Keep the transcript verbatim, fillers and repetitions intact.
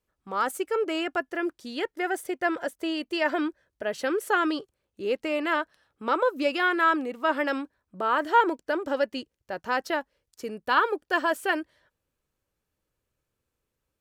मासिकं देयपत्रं कियत् व्यवस्थितम् अस्ति इति अहं प्रशंसामि। एतेन मम व्ययानां निर्वहणं बाधामुक्तं भवति, तथा च चिन्तामुक्तः सन्